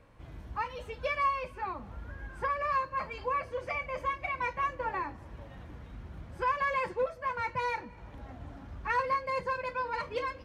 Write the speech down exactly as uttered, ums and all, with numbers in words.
O ni siquiera eso. Solo apaciguar su sed de sangre matándolas. Solo les gusta matar. Hablan de sobrepoblación